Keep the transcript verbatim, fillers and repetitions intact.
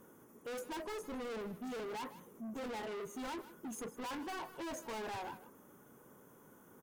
Está construido en piedra de la región y su planta es cuadrada.